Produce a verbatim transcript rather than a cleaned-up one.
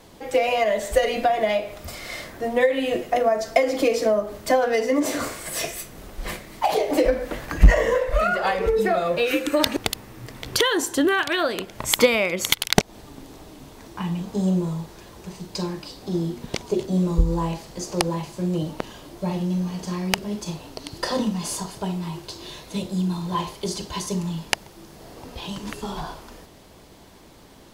Diana, study by night. The nerdy, I watch educational television until six. I can't do. And I'm emo. eight o'clock. Toast, not really. Stairs. I'm an emo with a dark E. The emo life is the life for me. Writing in my diary by day, cutting myself by night. The emo life is depressingly painful.